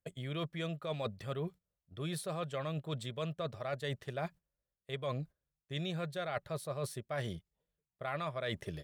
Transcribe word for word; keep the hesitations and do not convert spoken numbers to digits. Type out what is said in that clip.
ୟୁରୋପୀୟଙ୍କ ମଧ୍ୟରୁ ଦୁଇଶହ ଜଣଙ୍କୁ ଜୀବନ୍ତ ଧରାଯାଇଥିଲା ଏବଂ ତିନିହଜାର ଆଠଶହ ସିପାହୀ ପ୍ରାଣ ହରାଇଥିଲେ ।